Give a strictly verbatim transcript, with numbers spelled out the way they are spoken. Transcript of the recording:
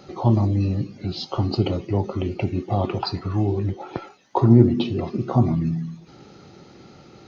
The economy is considered locally to be part of the rural community of economy.